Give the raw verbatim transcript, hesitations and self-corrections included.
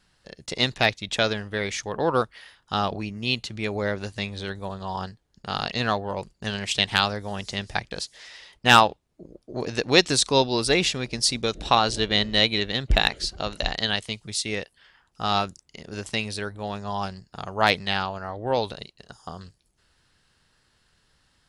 to impact each other in very short order, uh, we need to be aware of the things that are going on uh, in our world and understand how they're going to impact us. Now, with, with this globalization, we can see both positive and negative impacts of that, and I think we see it uh, the things that are going on uh, right now in our world. Um,